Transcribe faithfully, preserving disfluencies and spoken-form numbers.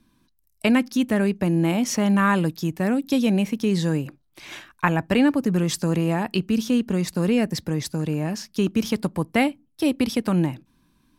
Ένα κύτταρο είπε ναι σε ένα άλλο κύτταρο και γεννήθηκε η ζωή. Αλλά πριν από την προϊστορία υπήρχε η προϊστορία της προϊστορίας και υπήρχε το ποτέ και υπήρχε το ναι.